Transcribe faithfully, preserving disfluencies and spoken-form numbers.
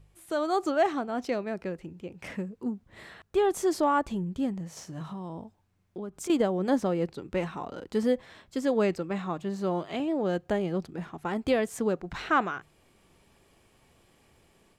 什么都准备好，然后结果没有给我停电，可恶。第二次说要停电的时候，我记得我那时候也准备好了，就是就是我也准备好，就是说，哎，我的灯也都准备好，反正第二次我也不怕嘛。